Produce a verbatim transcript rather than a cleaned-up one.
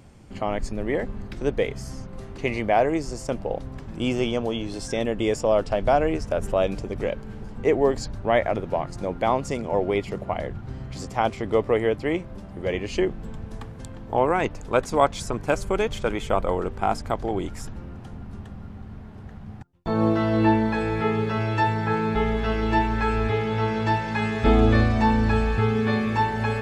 electronics in the rear to the base. Changing batteries is simple. The E Z again will use the standard D S L R type batteries that slide into the grip. It works right out of the box, no balancing or weights required. Just attach your GoPro Hero three, you're ready to shoot. Alright, let's watch some test footage that we shot over the past couple of weeks.